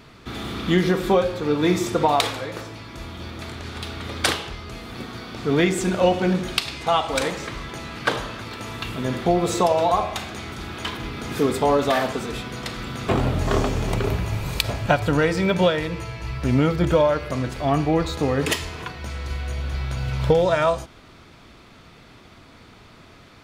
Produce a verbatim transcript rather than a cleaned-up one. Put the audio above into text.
Use your foot to release the bottom legs. Release and open top legs. And then pull the saw up to its horizontal position. After raising the blade, remove the guard from its onboard storage. Pull out